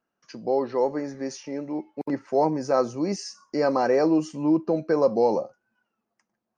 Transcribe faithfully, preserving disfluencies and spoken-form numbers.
Futebol, jovens vestindo uniformes azuis e amarelos lutam pela bola.